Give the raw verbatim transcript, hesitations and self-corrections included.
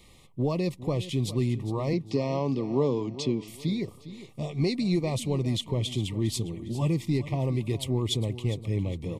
What if questions lead right down the road to fear? Uh, maybe you've asked one of these questions recently. What if the economy gets worse and I can't pay my bills?